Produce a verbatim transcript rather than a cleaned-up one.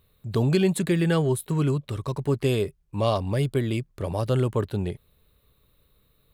దొంగిలించుకెళ్ళిన వస్తువులు దొరకకపోతే మా అమ్మాయి పెళ్లి ప్రమాదంలో పడుతుంది.